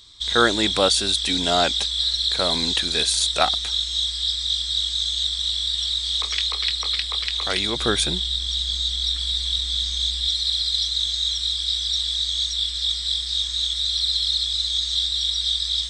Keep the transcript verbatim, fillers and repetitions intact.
Currently, buses do not come to this stop. Are you a person?